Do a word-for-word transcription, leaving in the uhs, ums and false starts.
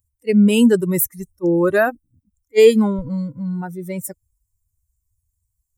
tremenda de uma escritora, tem um, um, uma vivência